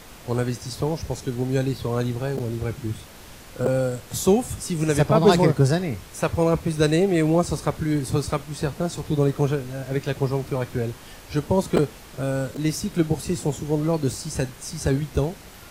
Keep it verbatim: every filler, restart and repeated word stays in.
En investissement, je pense qu'il vaut mieux aller sur un livret ou un livret plus. Euh, sauf si vous n'avez pas besoin. Ça prendra quelques années. Ça prendra plus d'années, mais au moins ça sera plus, ça sera plus certain, surtout dans les congé- avec la conjoncture actuelle. Je pense que euh, les cycles boursiers sont souvent de l'ordre de six à huit ans.